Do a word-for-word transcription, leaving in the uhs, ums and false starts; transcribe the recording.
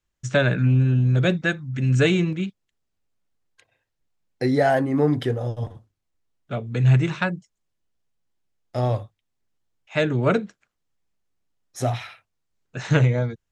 استنى، النبات ده بنزين بيه؟ يعني ممكن اه. طب بنهديه لحد؟ اه. حلو، ورد. صح. جامد.